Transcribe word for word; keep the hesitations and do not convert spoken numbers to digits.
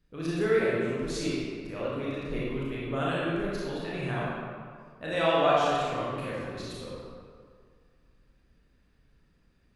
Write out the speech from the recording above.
It was a very unusual proceeding. They all agreed that the paper was being run under principles anyhow, and they all watched Mister Norton carefully as he spoke.